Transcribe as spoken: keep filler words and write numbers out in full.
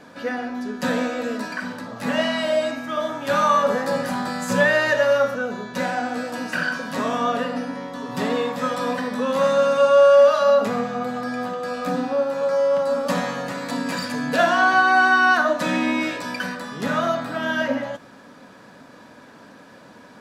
Captivated, came from your head, set of the gallows, pardon, came from above. And I'll be your crying.